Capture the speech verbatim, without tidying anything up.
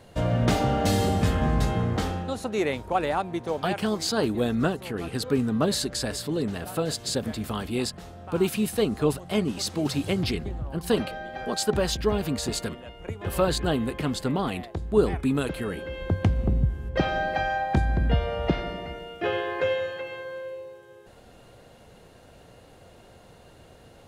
I can't say where Mercury has been the most successful in their first seventy-five years, but if you think of any sporty engine and think, what's the best driving system? The first name that comes to mind will be Mercury.